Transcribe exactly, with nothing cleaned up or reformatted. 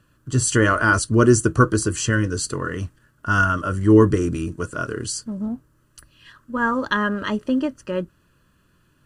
just straight out ask, what is the purpose of sharing the story um, of your baby with others? Mm-hmm. Well, um, I think it's good